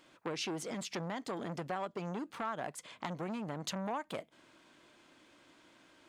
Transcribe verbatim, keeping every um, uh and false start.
where she was instrumental in developing new products and bringing them to market.